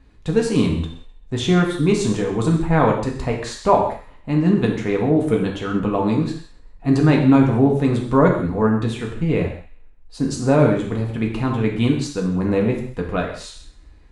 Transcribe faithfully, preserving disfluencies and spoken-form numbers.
To this end, the sheriff's messenger was empowered to take stock and inventory of all furniture and belongings, and to make note of all things broken or in disrepair, since those would have to be counted against them when they left the place.